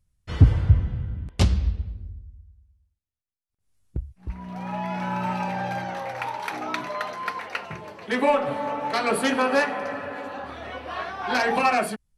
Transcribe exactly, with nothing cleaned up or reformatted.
Λοιπόν, καλώς ήρθατε. Λαϊβάρα.